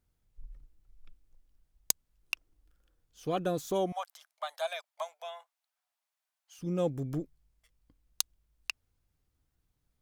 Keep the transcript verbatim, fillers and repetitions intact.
Su adang so motik panjalai gbang gbang, su na bubu.